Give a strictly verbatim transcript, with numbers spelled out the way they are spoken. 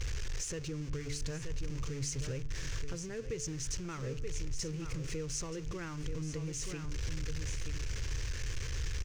said young Brewster conclusively, has no business to marry till he can feel solid ground under his feet.